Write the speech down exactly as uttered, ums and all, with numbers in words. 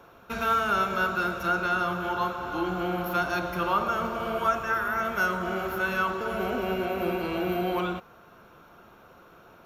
ما ابتلاه ربه فأكرمه ونعمه فيقول